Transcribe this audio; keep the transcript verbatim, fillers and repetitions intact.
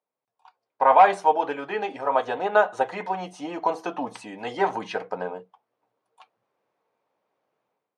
Права і свободи людини і громадянина, закріплені цією Конституцією, не є вичерпаними.